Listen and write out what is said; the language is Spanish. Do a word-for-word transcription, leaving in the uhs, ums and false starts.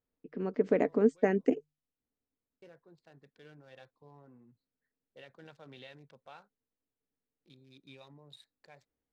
como que fuera Bueno, constante. era constante, pero no era con, era con la familia de mi papá y íbamos casi